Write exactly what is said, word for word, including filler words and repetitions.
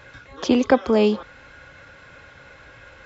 тилька плей